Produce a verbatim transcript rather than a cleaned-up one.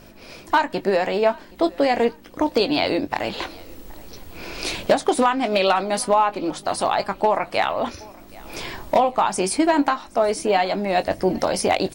Arki pyörii jo tuttujen rutiinien ympärillä. Joskus vanhemmilla on myös vaatimustaso aika korkealla. Olkaa siis hyvän tahtoisia ja myötätuntoisia itse.